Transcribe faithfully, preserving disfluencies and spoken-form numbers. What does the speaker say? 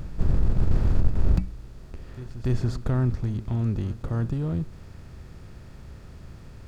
This is currently on the cardioid.